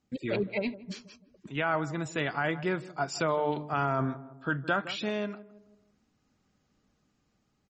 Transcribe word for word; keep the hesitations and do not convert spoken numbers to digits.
Okay. Yeah, I was going to say, I give, uh, so, um, production,